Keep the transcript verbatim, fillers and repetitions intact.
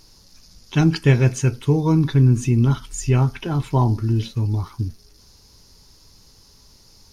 Dank der Rezeptoren können sie nachts Jagd auf Warmblüter machen.